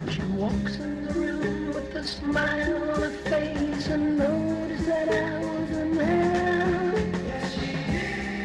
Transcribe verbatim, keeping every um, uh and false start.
She walks in the room with a smile on her face and noticed that I wasn't there.